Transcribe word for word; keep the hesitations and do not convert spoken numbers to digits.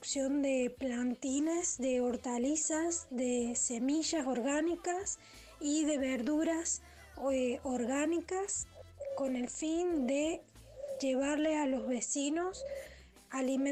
producción de plantines, de hortalizas, de semillas orgánicas y de verduras eh, orgánicas, con el fin de llevarle a los vecinos alimentos